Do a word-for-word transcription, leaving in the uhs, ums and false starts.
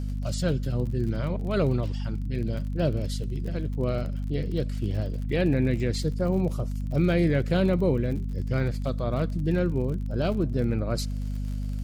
غسلته بالماء ولو نضحا بالماء لا بأس بذلك ويكفي هذا، لأن نجاسته مخففة. أما إذا كان بولا، إذا كانت قطرات من البول فلا بد من غسل.